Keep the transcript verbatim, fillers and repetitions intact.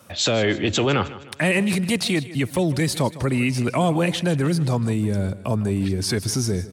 So it's a winner. And, and you can get to your, your full desktop pretty easily. Oh, well, actually, no, there isn't on the uh, on the uh, Surface, is there?